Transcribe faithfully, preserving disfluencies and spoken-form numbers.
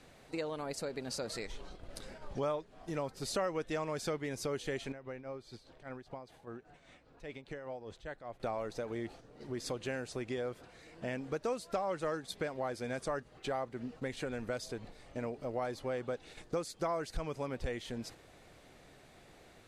the Illinois Soybean Association? Well, you know, to start with, the Illinois Soybean Association, everybody knows, is kind of responsible for taking care of all those checkoff dollars that we we so generously give. And but those dollars are spent wisely, and that's our job to make sure they're invested in a, a wise way. But those dollars come with limitations.